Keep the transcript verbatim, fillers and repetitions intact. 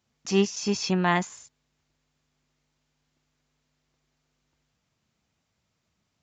実施します。